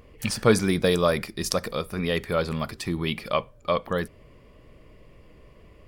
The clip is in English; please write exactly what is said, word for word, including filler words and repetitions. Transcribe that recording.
And supposedly they like it's like I think the A P I is on like a two week up upgrade.